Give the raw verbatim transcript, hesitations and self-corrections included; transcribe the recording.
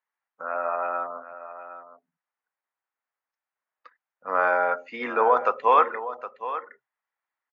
آه آه في اللي هو تتار